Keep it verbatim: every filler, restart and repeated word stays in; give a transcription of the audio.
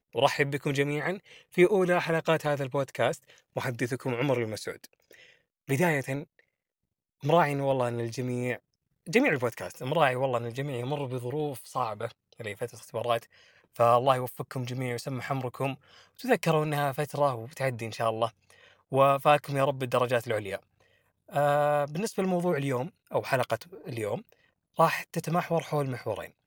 أرحب بكم جميعا في أولى حلقات هذا البودكاست، محدثكم عمر المسعود. بداية مراعي والله أن الجميع جميع البودكاست مراعي والله أن الجميع يمر بظروف صعبة اللي فترة اختبارات، فالله يوفقكم جميع ويسمح أمركم، وتذكروا أنها فترة وبتعدي إن شاء الله، وفاكم يا رب الدرجات العليا. آه بالنسبة لموضوع اليوم أو حلقة اليوم راح تتمحور حول محورين.